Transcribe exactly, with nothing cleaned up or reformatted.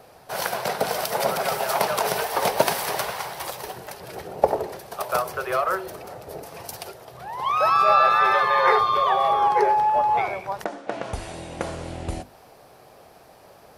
Outbound to the otters.